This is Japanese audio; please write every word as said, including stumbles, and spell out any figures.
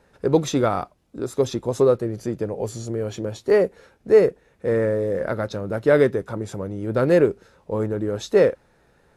牧師が少し子育てについてのお勧めをしまして、で、えー、赤ちゃんを抱き上げて神様に委ねるお祈りをして、